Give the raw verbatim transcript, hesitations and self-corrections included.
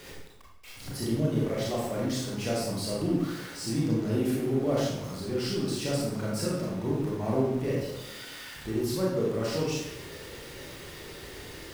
Церемония прошла в Парижском частном саду с видом на Эйфелеву башню, завершилась частным концертом группы Марроу пять. Перед свадьбой прошел